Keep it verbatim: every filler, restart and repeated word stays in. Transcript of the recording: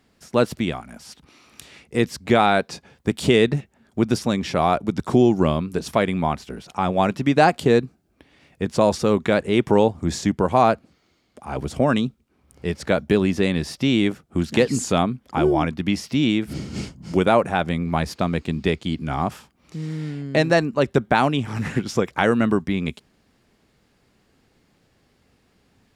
Let's be honest. It's got the kid with the slingshot, with the cool room that's fighting monsters. I want it to be that kid. It's also got April, who's super hot. I was horny. It's got Billy Zane as Steve, who's nice. Getting some. Ooh. I wanted to be Steve without having my stomach and dick eaten off. Mm. And then, like, the bounty hunters, like, I remember being a